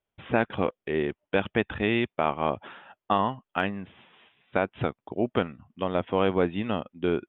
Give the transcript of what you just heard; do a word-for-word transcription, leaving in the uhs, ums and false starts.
sacre est perpétré par un Einsatzgruppen dans la forêt voisine de